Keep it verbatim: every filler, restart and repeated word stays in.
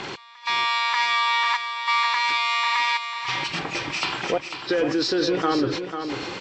What said this isn't on the on the